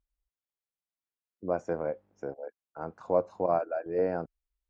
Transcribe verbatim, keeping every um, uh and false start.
Bah, c'est vrai, c'est vrai. Un trois trois à l'aller, un